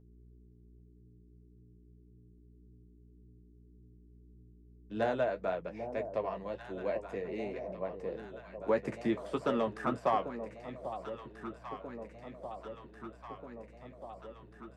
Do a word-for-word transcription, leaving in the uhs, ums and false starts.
لا لا، ب- بحتاج طبعا وقت، ووقت ايه يعني، وقت وقت كتير، خصوصا لو امتحان صعب.